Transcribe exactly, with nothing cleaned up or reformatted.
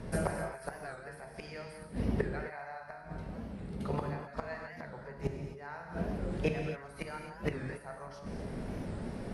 los desafíos de larga data, como la mejora de nuestra competitividad y la promoción del desarrollo.